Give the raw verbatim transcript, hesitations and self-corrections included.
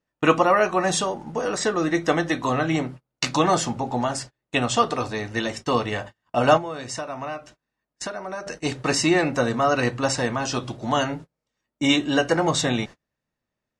Pero para hablar con eso, voy a hacerlo directamente con alguien que conoce un poco más que nosotros de, de la historia. Hablamos de Sara Manat. Sara Manat es presidenta de Madres de Plaza de Mayo Tucumán y la tenemos en línea.